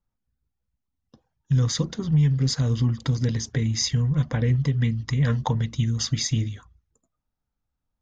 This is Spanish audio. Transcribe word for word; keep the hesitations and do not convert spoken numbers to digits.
Los otros miembros adultos de la expedición aparentemente han cometido suicidio.